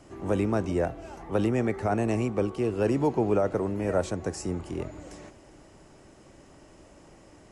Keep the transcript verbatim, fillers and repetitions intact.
वलीमा दिया। वलीमे में खाने नहीं बल्कि गरीबों को बुलाकर उनमें राशन तकसीम किए।